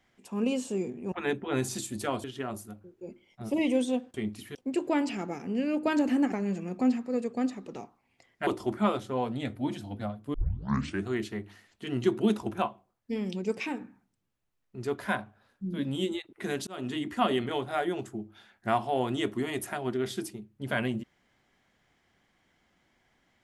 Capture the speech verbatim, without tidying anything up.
从历史用。不能不可能吸取教训，是这样子的。对，嗯，所以就是对，的确。你就观察吧，你就是观察他哪发生什么，观察不到就观察不到。那我投票的时候，你也不会去投票，不会谁投给谁，就你就不会投票，嗯，我就看。你就看，对嗯，你你可能知道你这一票也没有太大用处，然后你也不愿意掺和这个事情，你反正已经。